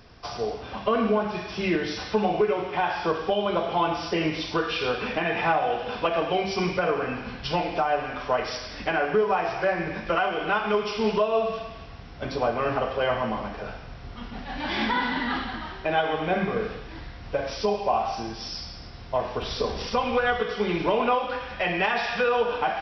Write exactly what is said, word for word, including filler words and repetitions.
Unwanted tears from a widowed pastor falling upon stained scripture, and it howled like a lonesome veteran drunk dialing Christ. And I realized then that I would not know true love until I learned how to play a harmonica. And I remembered that soapboxes are for soap. Somewhere between Roanoke and Nashville, I